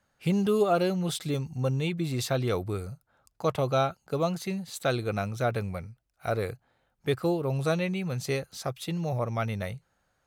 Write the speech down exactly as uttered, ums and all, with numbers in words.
हिन्दू आरो मुस्लिम मोन्नै बिजिरसालियावबो, कथकआ गोबांसिन स्टाइलगोनां जादोंमोन आरो बेखौ रंजानायनि मोनसे साबसिन महर मानिनाय।